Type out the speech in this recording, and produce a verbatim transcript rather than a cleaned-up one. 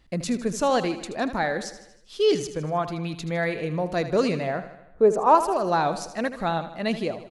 And to consolidate two empires, he's been wanting me to marry a multi-billionaire who is also a louse and a crumb and a heel.